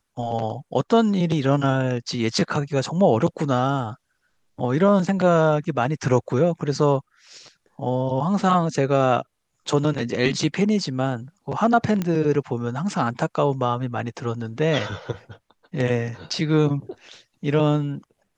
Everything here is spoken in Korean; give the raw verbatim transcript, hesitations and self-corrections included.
어, 어떤 일이 일어날지 예측하기가 정말 어렵구나. 어, 이런 생각이 많이 들었고요. 그래서 어, 항상 제가 저는 이제 엘지 팬이지만 그 하나 팬들을 보면 항상 안타까운 마음이 많이 들었는데 예, 지금 이런